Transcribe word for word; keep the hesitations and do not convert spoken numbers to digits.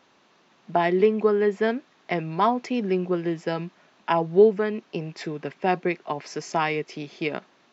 Bilingualism and multilingualism are woven into the fabric of society here.